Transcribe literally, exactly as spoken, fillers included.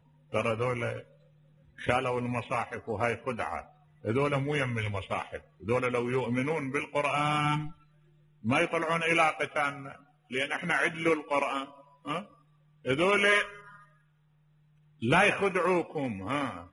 ترى ذولا شالوا المصاحف وهاي خدعة، ذولا مو يم المصاحف، ذولا لو يؤمنون بالقرآن ما يطلعون إلى قتالنا، لأن احنا عدلوا القرآن. ها ذولا لا يخدعوكم، ها